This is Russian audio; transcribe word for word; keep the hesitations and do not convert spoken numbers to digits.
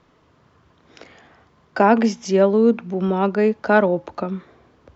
как сделают бумагой коробка